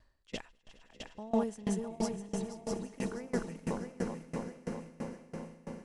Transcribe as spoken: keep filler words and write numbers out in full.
Jeff, Jeff, Jeff. Always and always. We could agree or